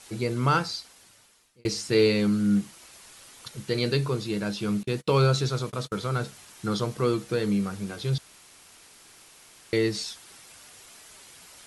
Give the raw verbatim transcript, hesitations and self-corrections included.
alguien más, este, teniendo en consideración que todas esas otras personas no son producto de mi imaginación. Es